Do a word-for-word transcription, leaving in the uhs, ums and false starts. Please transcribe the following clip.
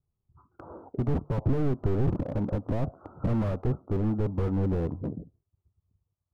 It is popular with tourists and attracts some artists during the Bermulade.